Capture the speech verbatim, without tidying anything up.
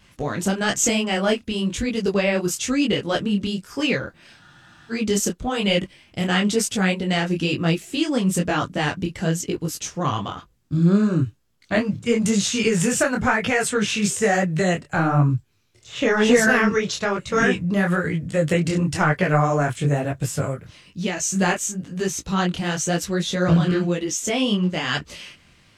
I'm not saying I like being treated the way I was treated. Let me be clear. Very disappointed, and I'm just trying to navigate my feelings about that because it was trauma. Mm-hmm. And, and did she? Is this on the podcast where she said that um, Sharon, Sharon has not reached out to her? Never, that they didn't talk at all after that episode. Yes, that's this podcast. That's where Cheryl mm-hmm. Underwood is saying that.